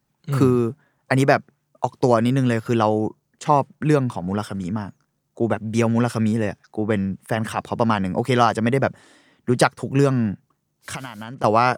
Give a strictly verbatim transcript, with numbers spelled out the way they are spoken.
คืออันนี้แบบออกตัวนิดนึงเลยคือเราชอบเรื่องของมูราคามิมากกูแบบเบียวมูราคามิเลยกูเป็นแฟนคลับเขาประมาณนึงโอเคเราอาจจะไม่ได้แบบรู้จักทุกเรื่องขนาดนั้นแต่ว่า